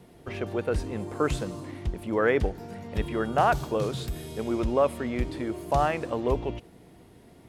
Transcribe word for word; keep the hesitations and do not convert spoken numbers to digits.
Worship with us in person if you are able. And if you are not close, then we would love for you to find a local church